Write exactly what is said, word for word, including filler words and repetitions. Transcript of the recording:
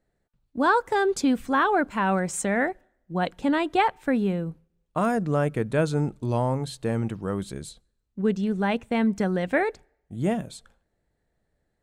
Welcome to Flower Power, sir. What can I get for you? I'd like a dozen long-stemmed roses. Would you like them delivered? Yes.